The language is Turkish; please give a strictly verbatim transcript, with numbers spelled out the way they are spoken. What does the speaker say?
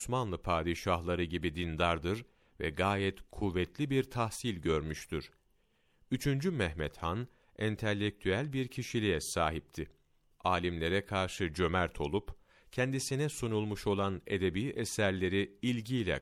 Osmanlı padişahları gibi dindardır ve gayet kuvvetli bir tahsil görmüştür. Üçüncü Mehmet Han, entelektüel bir kişiliğe sahipti. Alimlere karşı cömert olup, kendisine sunulmuş olan edebi eserleri ilgiyle